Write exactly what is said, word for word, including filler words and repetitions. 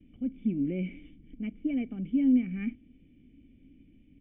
โคตรหิวเลยนัดเที่ยงอะไรตอนเที่ยงเนี่ยฮะ